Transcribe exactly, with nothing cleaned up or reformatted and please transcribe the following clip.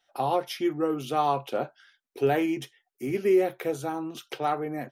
Archie Rosata played Elia Kazan's clarinet